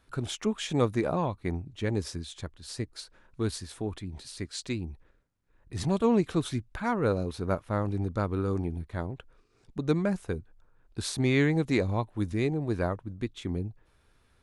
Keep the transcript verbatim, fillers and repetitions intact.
Construction of the ark in Genesis chapter six, verses fourteen to sixteen, is not only closely parallel to that found in the Babylonian account, but the method, the smearing of the ark within and without with bitumen,